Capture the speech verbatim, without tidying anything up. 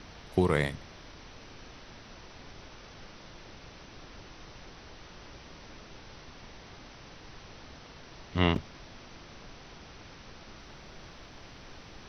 كورة يعني. مم.